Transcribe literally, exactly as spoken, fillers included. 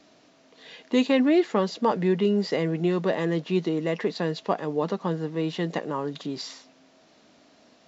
They can range from smart buildings and renewable energy to electric transport and water conservation technologies